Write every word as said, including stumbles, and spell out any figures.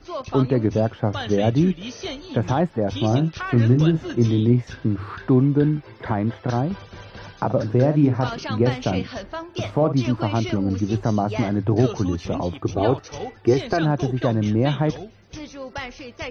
und der Gewerkschaft Verdi. Das heißt erstmal, zumindest in den nächsten Stunden kein Streik. Aber Verdi hat gestern vor diesen Verhandlungen gewissermaßen eine Drohkulisse aufgebaut. Gestern hatte sich eine Mehrheit